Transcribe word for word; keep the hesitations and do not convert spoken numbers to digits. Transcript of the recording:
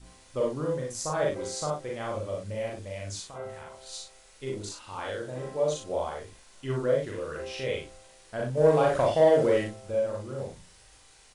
The room inside was something out of a madman's funhouse. It was higher than it was wide, irregular in shape, and more like a hallway than a room.